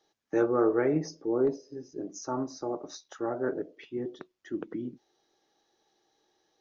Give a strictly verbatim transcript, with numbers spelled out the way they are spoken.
There were raised voices and some sort of struggle appeared to be